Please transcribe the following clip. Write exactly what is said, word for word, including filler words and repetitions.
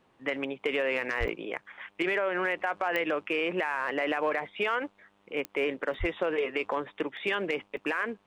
del Ministerio de Ganadería. Primero en una etapa de lo que es la, la elaboración, este, el proceso de, de construcción de este plan,